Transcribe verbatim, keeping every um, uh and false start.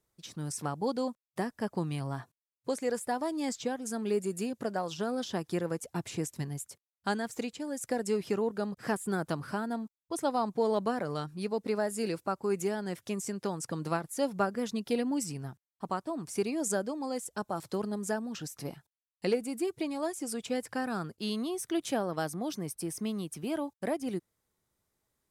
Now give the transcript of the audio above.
личную свободу так, как умела. После расставания с Чарльзом леди Ди продолжала шокировать общественность. Она встречалась с кардиохирургом Хаснатом Ханом. По словам Пола Баррелла, его привозили в покой Дианы в Кенсингтонском дворце в багажнике лимузина, а потом всерьез задумалась о повторном замужестве. Леди Ди принялась изучать Коран и не исключала возможности сменить веру ради любви.